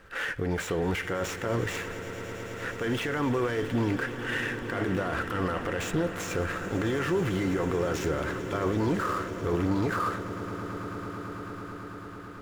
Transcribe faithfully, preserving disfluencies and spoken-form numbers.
В них солнышко осталось. По вечерам бывает миг, когда она проснется, гляжу в ее глаза, а в них, в них